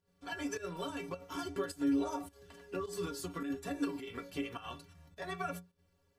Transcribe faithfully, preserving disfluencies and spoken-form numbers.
Many didn't like, but I personally loved. There was also the Super Nintendo game that came out, and even if